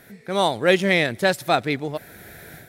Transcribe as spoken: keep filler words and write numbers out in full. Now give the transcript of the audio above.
Come on, raise your hand. Testify, people.